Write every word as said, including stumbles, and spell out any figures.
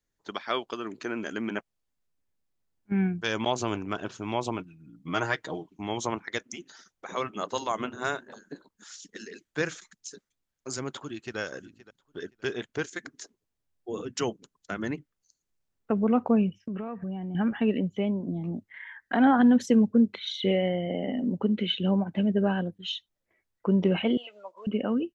كنت بحاول قدر الامكان ان الم نفسي امم. في معظم الم... في معظم المنهج او في معظم الحاجات دي. بحاول ان اطلع منها البيرفكت، زي ما تقولي كده، البيرفكت جوب، فاهماني؟ طب والله كويس، برافو. يعني اهم حاجة الانسان يعني. انا عن نفسي ما كنتش آه، ما كنتش اللي هو معتمدة بقى على غش. كنت بحل بمجهودي قوي.